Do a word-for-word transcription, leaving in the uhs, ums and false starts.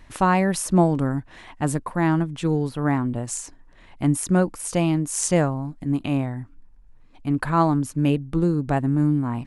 Fires smolder as a crown of jewels around us, and smoke stands still in the air, in columns made blue by the moonlight.